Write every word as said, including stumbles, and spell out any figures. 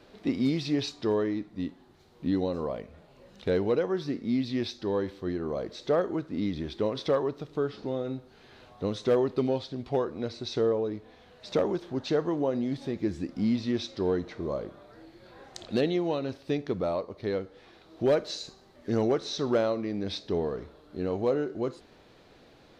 the easiest story the, you want to write. Okay, whatever's the easiest story for you to write. Start with the easiest. Don't start with the first one. Don't start with the most important necessarily. Start with whichever one you think is the easiest story to write. And then you want to think about, okay, what's, you know, what's surrounding this story? You know, what are, what's